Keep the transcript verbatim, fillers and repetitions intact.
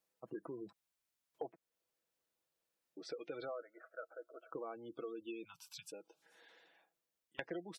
aplikuju. Se otevřela registrace k očkování pro lidi nad třicet. Jak robustní